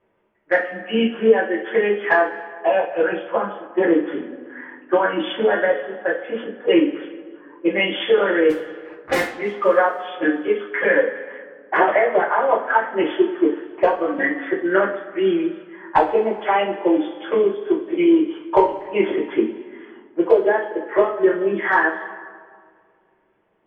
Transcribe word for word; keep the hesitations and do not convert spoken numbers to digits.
that indeed we as a church have a responsibility to ensure that we participate in ensuring that this corruption is curbed. However, our partnership with government should not be at any time construed to be complicity, because that's the problem we have